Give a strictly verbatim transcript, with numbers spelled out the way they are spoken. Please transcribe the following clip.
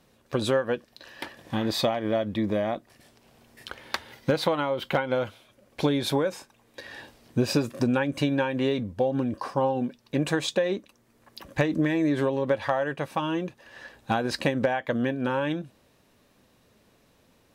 preserve it. I decided I'd do that. This one I was kind of pleased with. This is the nineteen ninety-eight Bowman Chrome Interstate paint mini. These were a little bit harder to find. Uh, this came back a mint nine.